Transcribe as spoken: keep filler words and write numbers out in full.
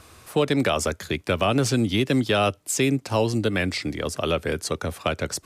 Vor dem Gaza-Krieg, da waren es in jedem Jahr Zehntausende Menschen, die aus aller Welt zur Karfreitags